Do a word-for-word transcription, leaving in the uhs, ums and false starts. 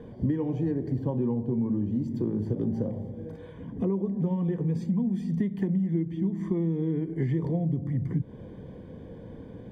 Mélangé avec l'histoire de l'entomologiste, ça donne ça. Alors, dans les remerciements, vous citez Camille Piouf, euh, gérant depuis plus